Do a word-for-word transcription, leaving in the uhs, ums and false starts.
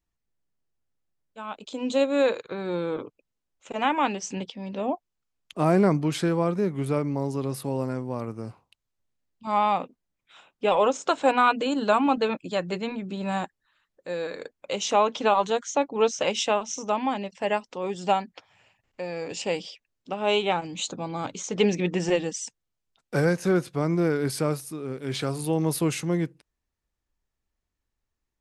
Ya ikinci evi e, Fener Mahallesi'ndeki miydi o? Aynen bu şey vardı ya, güzel bir manzarası olan ev vardı. Ha, ya orası da fena değildi ama de- ya dediğim gibi yine e, eşyalı kiralayacaksak burası eşyasızdı ama hani ferahtı, o yüzden e, şey daha iyi gelmişti bana. İstediğimiz gibi dizeriz. Evet evet, ben de eşyasız, eşyasız olması hoşuma gitti.